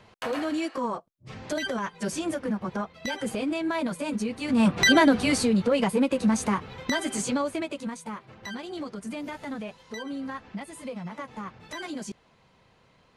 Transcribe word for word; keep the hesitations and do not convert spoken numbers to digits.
恋の入港。トイとは女神族のこと。約せんねんまえのせんじゅうきゅうねん、今の九州にトイが攻めてきました。まず対馬を攻めてきました。あまりにも突然だったので、島民はなすすべがなかった。かなりの